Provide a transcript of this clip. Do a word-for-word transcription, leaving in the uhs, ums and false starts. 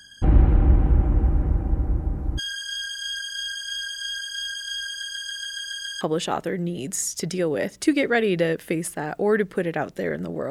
Published author needs to deal with to get ready to face that or to put it out there in the world.